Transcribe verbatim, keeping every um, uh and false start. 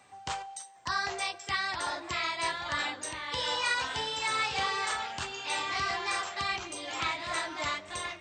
Old MacDonald had a farm, E I E I O. And on the farm he had some ducks.